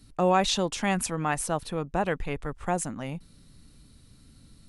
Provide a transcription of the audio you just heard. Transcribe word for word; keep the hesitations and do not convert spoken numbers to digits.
Oh, I shall transfer myself to a better paper presently.